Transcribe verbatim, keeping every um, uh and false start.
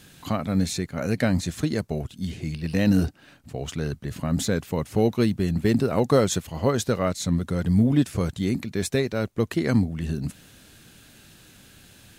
Demokraterne sikrer adgang til fri abort i hele landet. Forslaget blev fremsat for at foregribe en ventet afgørelse fra Højesteret, som vil gøre det muligt for de enkelte stater at blokere muligheden